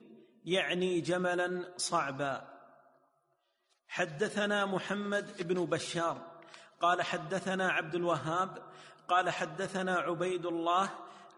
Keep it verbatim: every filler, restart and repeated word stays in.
يعني جملا صعبا. حدثنا محمد بن بشار قال حدثنا عبد الوهاب قال حدثنا عبيد الله